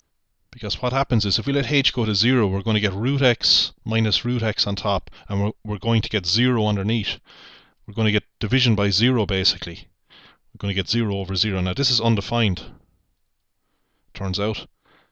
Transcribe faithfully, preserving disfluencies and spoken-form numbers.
Because what happens is if we let h go to zero, we're going to get root x minus root x on top, and we're, we're going to get zero underneath. We're going to get division by zero, basically. We're going to get zero over zero. Now this is undefined, turns out.